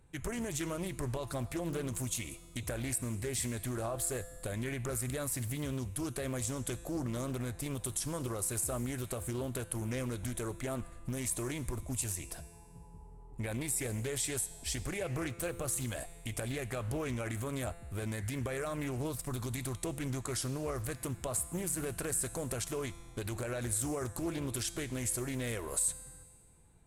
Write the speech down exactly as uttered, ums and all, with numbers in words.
Shqipëria me Gjermani përballë kampionëve në fuqi. Italisë në ndeshjen e tyre hapse, trajneri brazilian Silvinho nuk duhet ta imagjinonte kurrë në ëndrrën e tij më të çmendura se sa mirë do ta fillonte turneun e dytë europian në historinë për kuqezitë. Nga nisja e ndeshjes, Shqipëria bëri tre pasime, Italia gaboi nga rivënia dhe Nedim Bajrami u hodh për të goditur topin duke shënuar vetëm pas njëzet e tre sekonda shloj dhe duke realizuar golin më të shpejt në historinë e Euros.